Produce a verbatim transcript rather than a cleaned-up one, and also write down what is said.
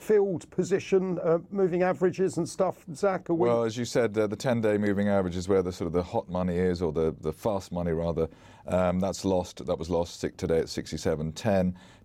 field position uh, moving averages and stuff, Zach? Are we... Well, as you said, uh, the ten-day moving average is where the sort of the hot money is, or the, the fast money rather. Um, that's lost. That was lost today at sixty-seven ten.